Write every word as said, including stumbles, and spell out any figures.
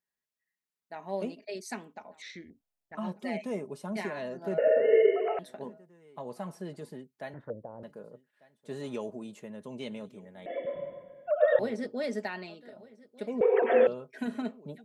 然后你可以上岛去，然后对对，我想起来了，对，我啊，我上次就是单纯搭那个就是游湖一圈的，中间也没有停的那一个，我也是我也是搭那一个，就。你